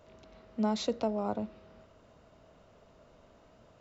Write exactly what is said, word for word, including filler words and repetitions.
наши товары